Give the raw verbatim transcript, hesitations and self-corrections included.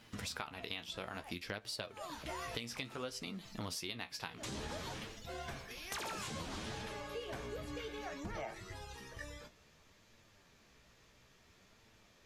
for Scott and I to answer on a future episode. Thanks again for listening, and we'll see you next time.